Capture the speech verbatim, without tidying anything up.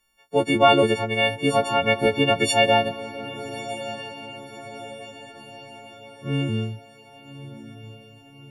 ปกติว่าเราจะทำยังไงที่เขาถามในเพื่อที่นำไปใช้ได้นะอืม